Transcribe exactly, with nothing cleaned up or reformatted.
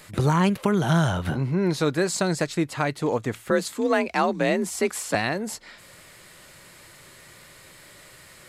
Blind for Love. Mm-hmm. So this song is actually title of their first full-length album, Sixth Sense.